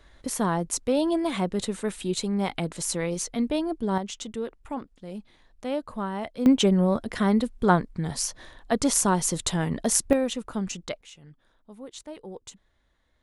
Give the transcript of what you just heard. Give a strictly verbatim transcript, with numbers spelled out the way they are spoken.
Besides, being in the habit of refuting their adversaries and being obliged to do it promptly, they acquire in general a kind of bluntness, a decisive tone, a spirit of contradiction, of which they ought to